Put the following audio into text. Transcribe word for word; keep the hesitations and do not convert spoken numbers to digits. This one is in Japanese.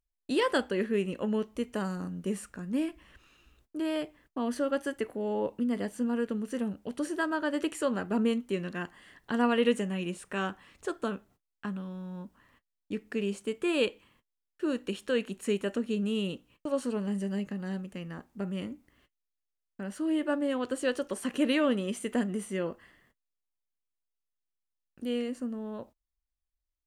嫌だというふうに思ってたんですかね。で、まあ、お正月ってこうみんなで集まるともちろんお年玉が出てきそうな場面っていうのが現れるじゃないですか。ちょっとあのーゆっくりしててふーって一息ついた時にそろそろなんじゃないかなみたいな場面だからそういう場面を私はちょっと避けるようにしてたんですよ。でその